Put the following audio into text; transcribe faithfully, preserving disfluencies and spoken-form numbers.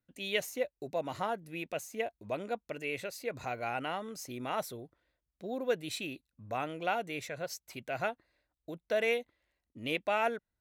भारतीयस्य उपमहाद्वीपस्य वङ्गप्रदेशस्य भागानां सीमासु पूर्वदिशि बाङ्ग्लादेशः स्थितः, उत्तरे नेपाल्